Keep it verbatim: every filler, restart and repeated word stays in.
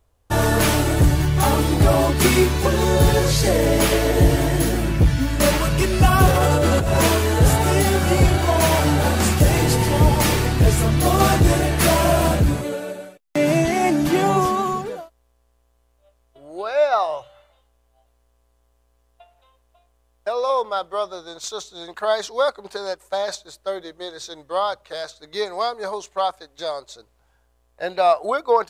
I'm gonna keep pushing. Never get out. Still keep on. Stay strong. 'Cause I'm more than a conqueror in you. Well, hello, my brothers and sisters in Christ. Welcome to that fastest thirty minutes in broadcast. Again, well, I'm your host, Prophet Johnson. And uh, we're going